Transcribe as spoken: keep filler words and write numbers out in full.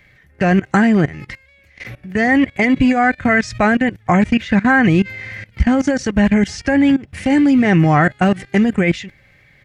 Gun Island. Then N P R correspondent Aarti Shahani tells us about her stunning family memoir of immigration.